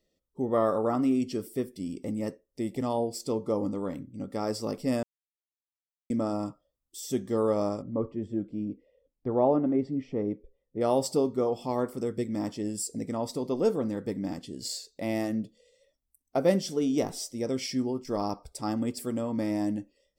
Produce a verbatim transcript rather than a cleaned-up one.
who are around the age of fifty, and yet they can all still go in the ring. You know, guys like him, Ima, Segura, Mochizuki, they're all in amazing shape. They all still go hard for their big matches, and they can all still deliver in their big matches. And eventually, yes, the other shoe will drop. Time waits for no man.